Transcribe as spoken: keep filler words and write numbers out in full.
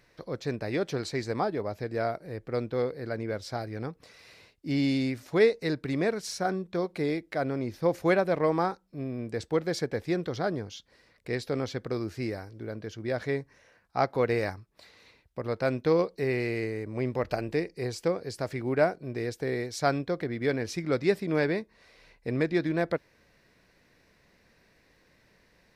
ochenta y ocho, el seis de mayo, va a ser ya eh, pronto el aniversario, ¿no? Y fue el primer santo que canonizó fuera de Roma mmm, después de setecientos años, que esto no se producía durante su viaje a Corea. Por lo tanto, eh, muy importante esto, esta figura de este santo que vivió en el siglo diecinueve en medio de una